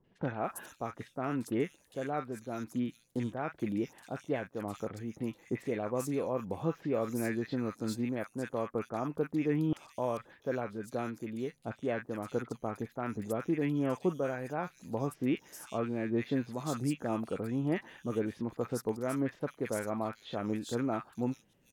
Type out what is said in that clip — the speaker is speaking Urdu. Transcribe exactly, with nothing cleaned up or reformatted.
طرح پاکستان کے سیلاب زدگان کی امداد کے لیے عطیات جمع کر رہی تھیں۔ اس کے علاوہ بھی اور بہت سی آرگنائزیشن اور تنظیمیں اپنے طور پر کام کرتی رہی اور سیلاب زدگان کے لیے عطیات جمع کر کے پاکستان بھجواتی رہی ہیں، اور خود براہ راست بہت سی آرگنائزیشنز وہاں بھی کام کر رہی ہیں، مگر اس مختصر پروگرام میں سب کے پیغامات شامل کرنا ممکن